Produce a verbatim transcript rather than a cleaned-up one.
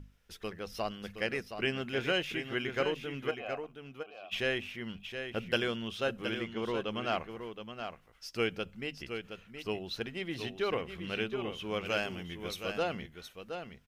несколько санных карет, принадлежащих великородным дворянам, вещающим отдаленную усадьбу великого рода монархов. Стоит отметить, что среди визитеров, наряду с уважаемыми господами,